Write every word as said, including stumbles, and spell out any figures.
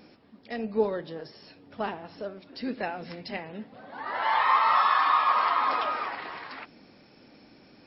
and gorgeous class of two thousand ten.